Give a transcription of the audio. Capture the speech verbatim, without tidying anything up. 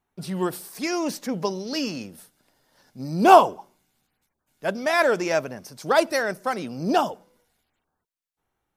You refuse to believe. No. Doesn't matter the evidence. It's right there in front of you. No.